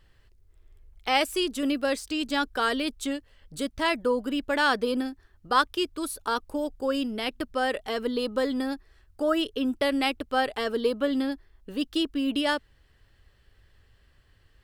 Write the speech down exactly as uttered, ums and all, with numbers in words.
ऐसी university जां college च जित्थै डोगरी पढ़ा दे न बाकी तुस आक्खो कोई नैट्ट पर ऐवेलेबल न कोई इंटरनैट्ट पर ऐवेलेबल न विकीपीडिया